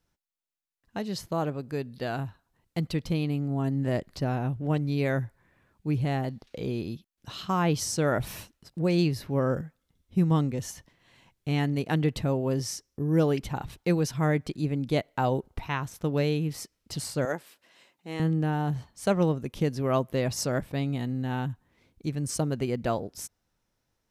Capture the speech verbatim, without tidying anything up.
I just thought of a good uh, entertaining one that uh, one year we had a high surf. Waves were humongous, and the undertow was really tough. It was hard to even get out past the waves to surf, and uh, several of the kids were out there surfing, and uh, even some of the adults.